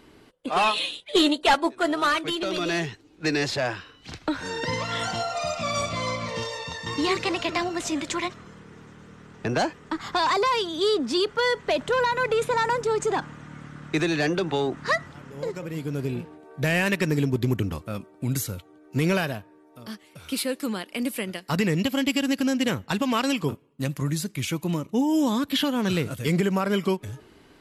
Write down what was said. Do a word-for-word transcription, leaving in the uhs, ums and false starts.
എനിക്ക് ആ ബുക്കൊന്ന് മാണ്ടിയിരുന്നേ ദിനേശ. ഇയാൾക്ക് എന്നെ കെട്ടാമോ മിസ്റ്റർ ചൂടൻ? എന്താ? അല്ല, ഈ ജീപ്പ് പെട്രോൾ ആണോ ഡീസൽ ആണോ ചോദിച്ചതാ. ഇതിൽ രണ്ടും പോവും. അഭിനയിക്കുന്നതിൽ ഡയാനക്ക് എന്തെങ്കിലും ബുദ്ധിമുട്ടുണ്ടോ? ഉണ്ട് സാർ. നിങ്ങളാരാ? കിഷോർ കുമാർ, എന്റെ ഫ്രണ്ട്. അതിന് എന്റെ ഫ്രണ്ടിൽ കയറി നിൽക്കുന്ന എന്തിനാ? അല്പം മാറി നിൽക്കൂ. ഞാൻ പ്രൊഡ്യൂസർ കിഷോർ കുമാർ. ഓ, ആ കിഷോർ ആണല്ലേ? എങ്കിലും മാറി നിൽക്കൂ.